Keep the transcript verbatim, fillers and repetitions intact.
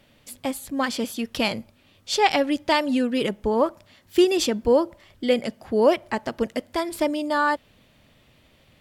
as much as you can. Share every time you read a book, finish a book, learn a quote ataupun attend seminar.